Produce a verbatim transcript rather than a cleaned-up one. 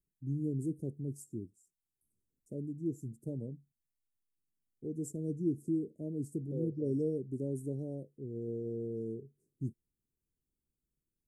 dünyamıza katmak istiyoruz. Sen de diyorsun ki tamam. O da sana diyor ki ama işte bunu evet. böyle biraz daha e,